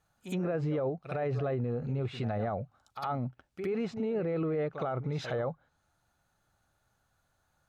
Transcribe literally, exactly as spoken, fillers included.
इंराजियाव रायज्लायनो नेवसिनायाव आं पेरिसनि रेलवे क्लार्कनि सायाव